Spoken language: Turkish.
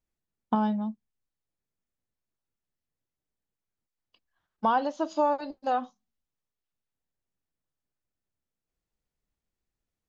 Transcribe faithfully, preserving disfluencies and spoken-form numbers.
Aynen. Maalesef öyle.